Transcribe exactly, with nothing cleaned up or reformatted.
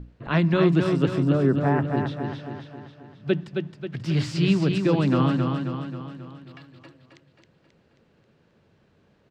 I know this is a familiar passage, but, but, but do you see what's going on?